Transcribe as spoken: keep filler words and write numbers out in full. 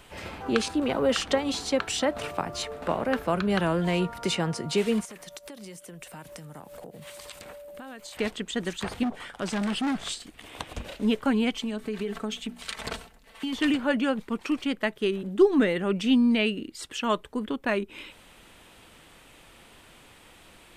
Jeśli miały szczęście przetrwać po reformie rolnej w tysiąc dziewięćset czterdziestym czwartym roku. Pałac świadczy przede wszystkim o zamożności, niekoniecznie o tej wielkości. Jeżeli chodzi o poczucie takiej dumy rodzinnej z przodków, tutaj